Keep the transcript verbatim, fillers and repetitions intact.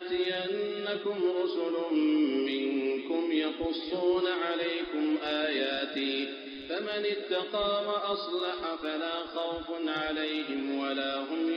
يأتينكم رسل منكم يقصون عليكم آياتي فمن اتقى وأصلح فلا خوف عليهم ولا هم